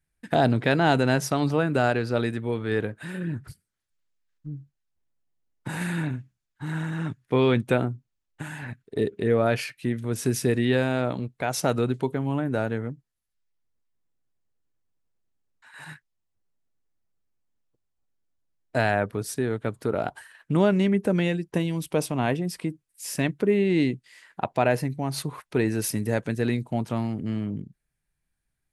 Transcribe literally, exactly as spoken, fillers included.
Ah, não quer nada, né? Só uns lendários ali de bobeira. Pô, então, e- eu acho que você seria um caçador de Pokémon lendário, viu? É possível capturar. No anime também ele tem uns personagens que sempre aparecem com uma surpresa, assim. De repente ele encontra um, um